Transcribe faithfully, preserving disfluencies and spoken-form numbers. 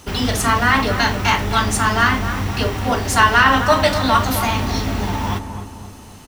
ดีกับซาร่าเดี๋ยวแบบแอบงอนซาร่าเดี๋ยวบ่นซาร่าแล้วก็ไปทะเลาะกับแฟนอีก